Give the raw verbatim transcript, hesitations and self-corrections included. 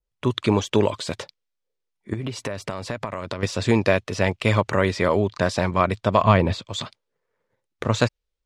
Tutkimustulokset. Yhdisteestä on separoitavissa synteettiseen kehoproisio-uutteeseen vaadittava ainesosa. Prosessi